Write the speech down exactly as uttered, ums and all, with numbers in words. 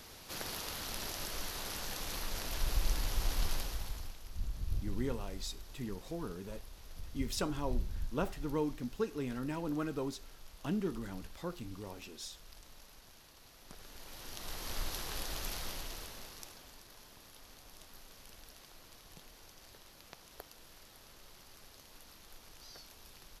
You realize, to your horror, that you've somehow left the road completely and are now in one of those underground parking garages.